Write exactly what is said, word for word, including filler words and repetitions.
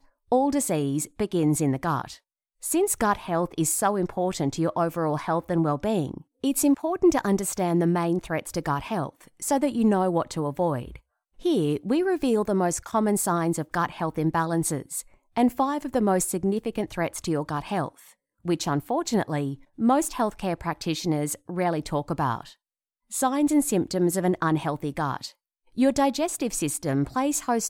All disease begins in the gut. Since gut health is so important to your overall health and well-being, it's important to understand the main threats to gut health so that you know what to avoid. Here, we reveal the most common signs of gut health imbalances and five of the most significant threats to your gut health, which unfortunately, most healthcare practitioners rarely talk about. Signs and symptoms of an unhealthy gut. Your digestive system plays host